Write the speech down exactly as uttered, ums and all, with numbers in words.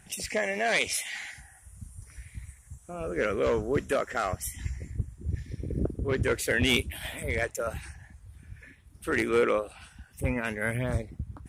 which is kind of nice. Oh, look at a little wood duck house. Wood ducks are neat. They got the pretty little thing on their head.